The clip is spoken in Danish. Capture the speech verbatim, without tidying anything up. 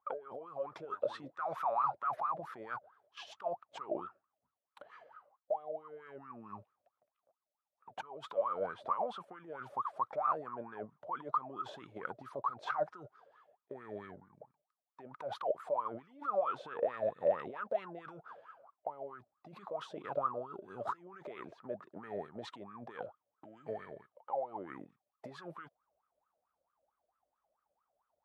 øh, røde håndklæde og sige, der er far, der er far på færre. Stop toget. Og øh, toget står jo, står jo selvfølgelig, at for, forklare, jamen øh, prøv lige at komme ud og se her. De får kontaktet øh, dem, der står for vedligeholdelse af, af jernbanenettet, og øh, de kan godt se, at der er noget øh, rivende galt med, med, med skinnen der. Øh, og øh, det er selvfølgelig